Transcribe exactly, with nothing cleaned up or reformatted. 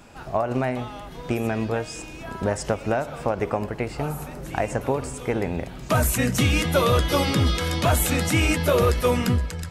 All my team members, best of luck for the competition. I support Skill India. बस जीतो तुम, बस जीतो तुम.